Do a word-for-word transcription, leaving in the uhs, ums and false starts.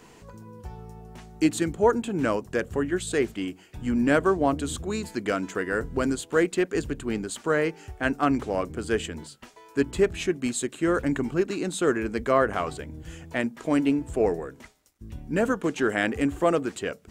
It's important to note that for your safety, you never want to squeeze the gun trigger when the spray tip is between the spray and unclog positions. The tip should be secure and completely inserted in the guard housing and pointing forward. Never put your hand in front of the tip,